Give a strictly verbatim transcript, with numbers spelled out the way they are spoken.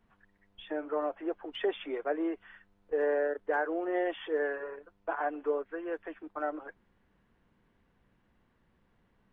شمرانات یه پوششیه ولی درونش به اندازه فکر میکنم